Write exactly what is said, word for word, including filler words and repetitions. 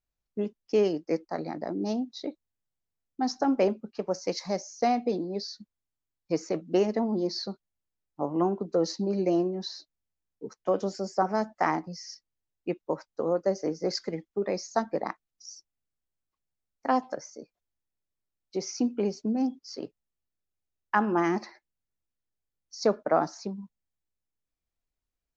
expliquei detalhadamente, mas também porque vocês recebem isso, receberam isso ao longo dos milênios, por todos os avatares e por todas as escrituras sagradas. Trata-se de simplesmente amar seu próximo